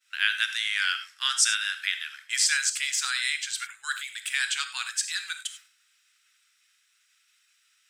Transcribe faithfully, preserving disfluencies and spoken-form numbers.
at the um, onset of the pandemic. He says Case I H has been working to catch up on its inventory.